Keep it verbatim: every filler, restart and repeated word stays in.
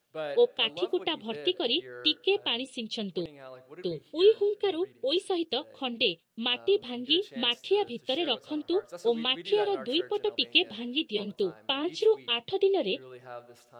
ଓ କାଠିକୁଟା ଭର୍ତ୍ତି କରି ଟିକେ ପାଣି ସିଞ୍ଚନ୍ତୁ। ଉଇ ହୁଙ୍କାରୁ ଉଇ ସହିତ ଖଣ୍ଡେ ମାଟି ଭାଙ୍ଗି ମାଠିଆ ଭିତରେ ରଖନ୍ତୁ ଓ ମାଠିଆର ଦୁଇ ପଟ ଟିକେ ଭାଙ୍ଗି ଦିଅନ୍ତୁ। ପାଞ୍ଚରୁ ଆଠ ଦିନରେ